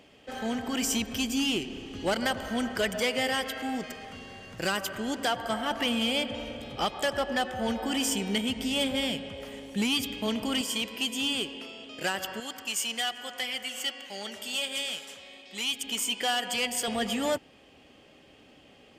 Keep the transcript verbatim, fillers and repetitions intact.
Phone को receive कीजिए वरना फोन कट जाएगा। राजपूत राजपूत आप कहाँ पे हैं? अब तक अपना फोन को रिसीव नहीं किए हैं। प्लीज फोन को रिसीव कीजिए। राजपूत किसी ने आपको तहे दिल से फोन किए हैं, प्लीज किसी का अर्जेंट समझियो।